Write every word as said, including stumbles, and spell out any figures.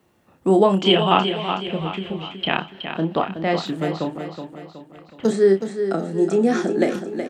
如果忘记的话，可以回去复习一下，很短，大概十分钟。就是呃，你今天很累很累，